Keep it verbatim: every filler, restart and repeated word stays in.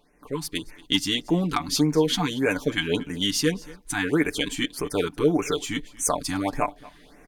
Crosby 以及工党新州上议院候选人李义先在瑞的选区所在的德伍社区扫街拉票。